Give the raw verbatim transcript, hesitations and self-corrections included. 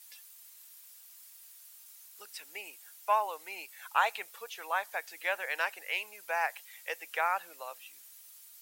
Look to me. Follow me. I can put your life back together, and I can aim you back at the God who loves you.